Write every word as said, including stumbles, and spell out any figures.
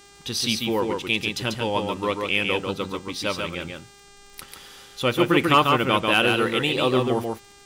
to c four, which gains a tempo on the rook and opens up rook b seven again. So I feel pretty confident about that. Is there any other more